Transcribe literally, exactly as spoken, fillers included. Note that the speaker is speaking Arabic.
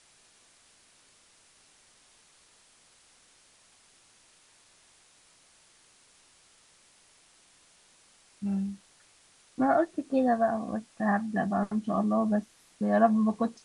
مم. ما قلت كده بقى، قلت هبدأ بقى ان شاء الله، بس يا رب ما كنتش